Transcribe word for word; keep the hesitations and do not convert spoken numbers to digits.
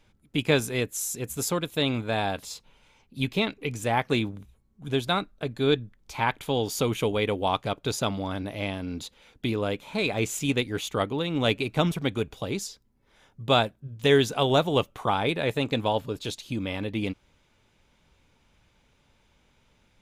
because it's it's the sort of thing that you can't exactly, there's not a good tactful social way to walk up to someone and be like, hey, I see that you're struggling. Like, it comes from a good place, but there's a level of pride, I think, involved with just humanity and